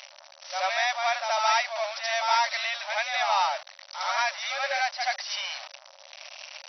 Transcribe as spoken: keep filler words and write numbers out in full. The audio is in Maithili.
समय पर दवाई पहुँचेबाक लेल धन्यवाद। अहाँ जीवन रक्षक छी।